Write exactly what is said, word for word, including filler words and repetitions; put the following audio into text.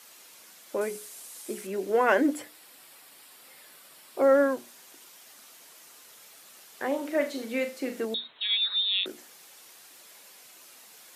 or if you want, or I encourage you to do